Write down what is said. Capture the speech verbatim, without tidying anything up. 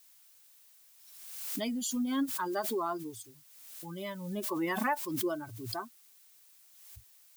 Nahi duzunean aldatu ahal duzu, unean uneko beharra kontuan hartuta.